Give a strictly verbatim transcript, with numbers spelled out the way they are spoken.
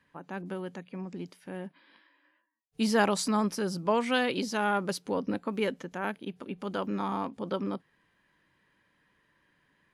A tak były takie modlitwy i za rosnące zboże, i za bezpłodne kobiety, tak? I, i podobno, podobno